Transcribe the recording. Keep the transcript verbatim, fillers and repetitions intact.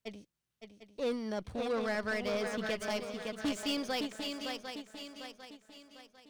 in the pool or wherever it is. He gets like he gets he seems like he seems like he seems like he seems like